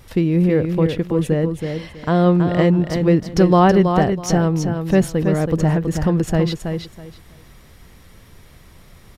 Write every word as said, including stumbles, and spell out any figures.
for you here for at four Triple Z, Z. Um, um, and, and we're delighted, delighted that, um, that um, firstly we're able to have this conversation. conversation.